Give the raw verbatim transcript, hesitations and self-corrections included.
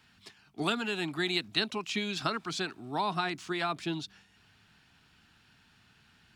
Limited ingredient dental chews, one hundred percent rawhide free options.